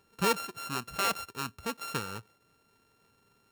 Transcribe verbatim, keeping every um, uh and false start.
takes, she takes a picture